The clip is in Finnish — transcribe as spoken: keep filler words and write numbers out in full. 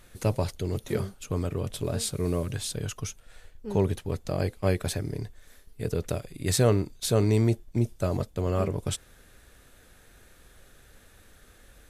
tapahtunut jo mm. suomenruotsalaisessa runoudessa joskus kolmekymmentä vuotta aik- aikaisemmin. Ja, tota, ja se, on, se on niin mit- mittaamattoman arvokas.